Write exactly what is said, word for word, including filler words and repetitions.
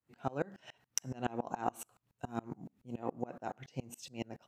color. And then I will ask, um, you know, what that pertains to me in the